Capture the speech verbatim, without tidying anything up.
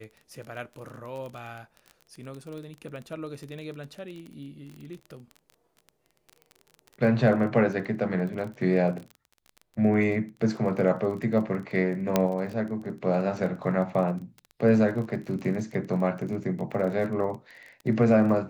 separar por ropa, sino que solo tenéis que planchar lo que se tiene que planchar y, y, y listo. Planchar me parece que también es una actividad muy, pues como terapéutica porque no es algo que puedas hacer con afán, pues es algo que tú tienes que tomarte tu tiempo para hacerlo y pues además